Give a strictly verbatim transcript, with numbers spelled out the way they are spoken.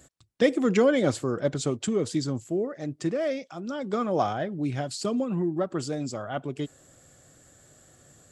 Thank you for joining us for episode two of season four. And today, I'm not going to lie, we have someone who represents our application